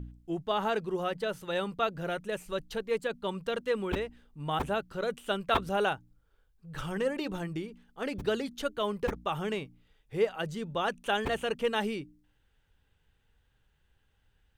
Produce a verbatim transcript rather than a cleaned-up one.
उपाहारगृहाच्या स्वयंपाकघरातल्या स्वच्छतेच्या कमतरतेमुळे माझा खरंच संताप झाला. घाणेरडी भांडी आणि गलिच्छ काउंटर पाहणे हे अजिबात चालण्यासारखे नाही.